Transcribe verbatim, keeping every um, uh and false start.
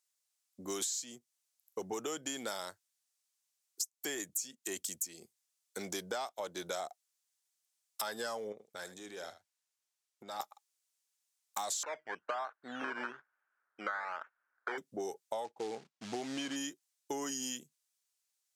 Gosi, obodo dị na steeti Ekiti, ndịda ọdịda anyanwụ Nigeria, na-asọpụta mmiri na-ekpo ọkụ bụ mmiri oyi